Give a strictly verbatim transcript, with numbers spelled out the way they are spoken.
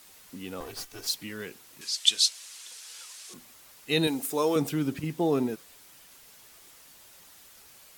you know, is the Spirit is just in and flowing through the people, and it,